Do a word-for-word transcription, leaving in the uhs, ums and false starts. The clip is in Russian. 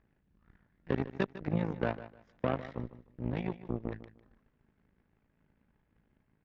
Рецепт гнезда с фаршем на ютубе.